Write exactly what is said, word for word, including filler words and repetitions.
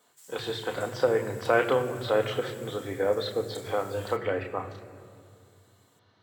Es ist mit Anzeigen in Zeitungen und Zeitschriften sowie Werbespots im Fernsehen vergleichbar.